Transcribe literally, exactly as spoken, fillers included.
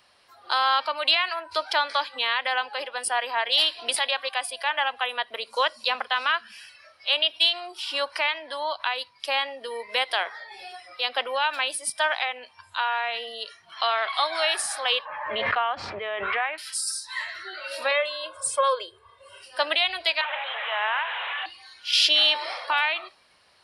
Uh, kemudian untuk contohnya dalam kehidupan sehari-hari bisa diaplikasikan dalam kalimat berikut. Yang pertama, anything you can do, I can do better. Yang kedua, my sister and I are always late because the drives very slowly. Kemudian untuk yang ketiga, she find